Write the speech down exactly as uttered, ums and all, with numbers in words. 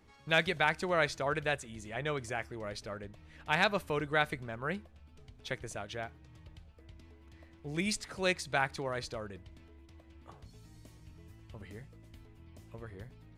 Now get back to where I started. That's easy. I know exactly where I started. I have a photographic memory. Check this out, chat. Least clicks back to where I started. Over here. Over here.